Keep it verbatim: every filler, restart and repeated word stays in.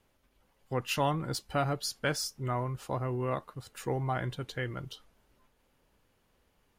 Rochon is perhaps best known for her work with Troma Entertainment.